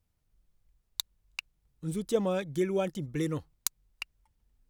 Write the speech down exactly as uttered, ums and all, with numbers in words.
Nzuti ama gelu wanti bleno.